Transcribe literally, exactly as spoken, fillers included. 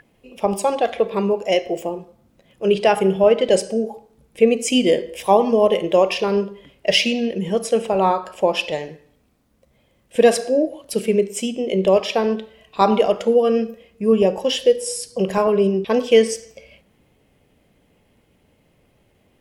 vom Zonta-Club Hamburg-Elbufer und ich darf Ihnen heute das Buch Femizide, Frauenmorde in Deutschland, erschienen im Hirzel Verlag, vorstellen. Für das Buch zu Femiziden in Deutschland haben die Autoren Julia Kruschwitz und Caroline Hanches